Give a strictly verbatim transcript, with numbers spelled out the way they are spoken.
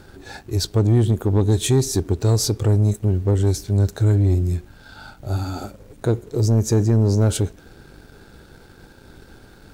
Из подвижника благочестия пытался проникнуть в божественное откровение. Как, знаете, один из наших